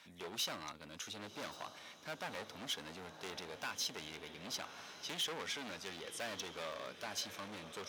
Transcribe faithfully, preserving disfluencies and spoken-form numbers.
流向啊可能出现了变化，它带来的同时呢，就是对这个大气的一个影响。其实手火士呢，就也在这个大气方面做出